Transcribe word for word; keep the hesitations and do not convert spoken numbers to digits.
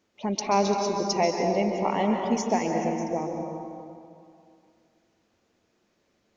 Plantage zugeteilt, in dem vor allem Priester eingesetzt waren.